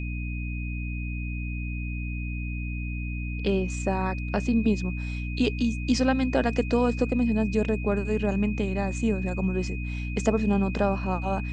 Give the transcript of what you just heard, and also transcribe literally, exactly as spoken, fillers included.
Exacto, así mismo. Y, y, y solamente ahora que todo esto que mencionas yo recuerdo y realmente era así, o sea, como tú dices, esta persona no trabajaba,